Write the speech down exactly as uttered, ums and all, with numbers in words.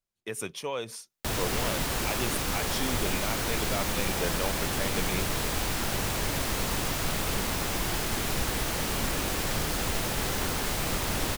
it's a choice. For one, I just I choose to not think about things that don't pertain to me.